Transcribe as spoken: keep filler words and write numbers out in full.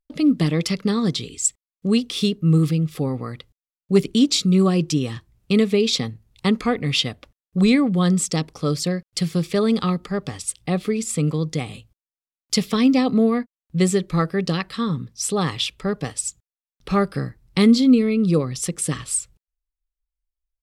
developing better technologies. We keep moving forward. With each new idea, innovation, and partnership, we're one step closer to fulfilling our purpose every single day. To find out more, visit parker.com slash purpose. Parker, engineering your success.